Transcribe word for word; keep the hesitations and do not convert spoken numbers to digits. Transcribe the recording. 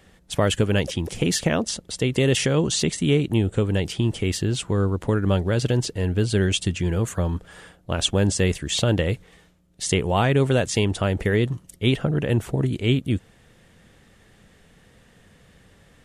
As far as COVID nineteen case counts, state data show sixty-eight new COVID nineteen cases were reported among residents and visitors to Juneau from last Wednesday through Sunday. Statewide, over that same time period, eight hundred forty-eight new